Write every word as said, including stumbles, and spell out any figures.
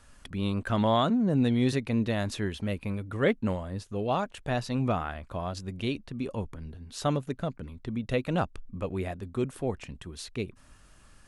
Being come on, and the music and dancers making a great noise, the watch passing by caused the gate to be opened and some of the company to be taken up, but we had the good fortune to escape.